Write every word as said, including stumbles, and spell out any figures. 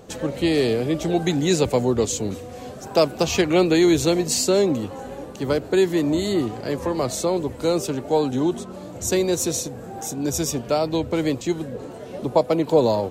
Porque a gente mobiliza a favor do assunto. Está tá chegando aí o exame de sangue, que vai prevenir a informação do câncer de colo de útero sem necessitar do preventivo do Papa Nicolau.